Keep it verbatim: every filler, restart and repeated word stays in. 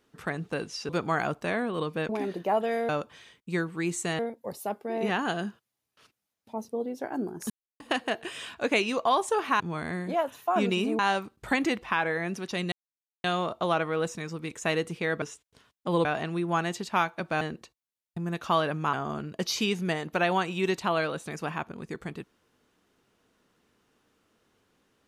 print that's a bit more out there, a little bit. Wear them together. About your recent or separate. Yeah. Possibilities are endless. Okay, you also have more yeah, it's fun. unique you have printed patterns, which I know, know a lot of our listeners will be excited to hear about a little bit. And we wanted to talk about, I'm going to call it a milestone achievement, but I want you to tell our listeners what happened with your printed.